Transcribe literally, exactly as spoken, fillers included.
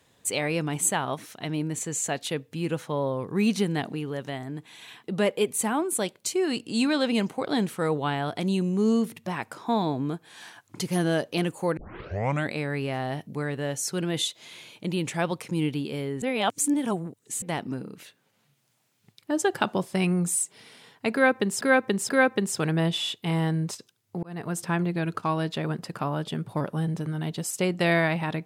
this area myself. I mean, this is such a beautiful region that we live in. But it sounds like, too, you were living in Portland for a while and you moved back home to kind of the Anacortes area where the Swinomish Indian tribal community is. Isn't it a, that move? There's a couple things. I grew up in grew up in grew up in Swinomish, and when it was time to go to college, I went to college in Portland, and then I just stayed there. I had a